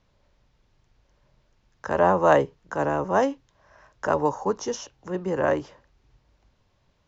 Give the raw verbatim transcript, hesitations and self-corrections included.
каравай каравай кого хочешь выбирай